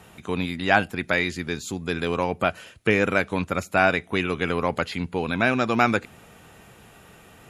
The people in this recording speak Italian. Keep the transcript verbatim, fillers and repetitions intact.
con gli altri paesi del sud dell'Europa per contrastare quello che l'Europa ci impone? Ma è una domanda che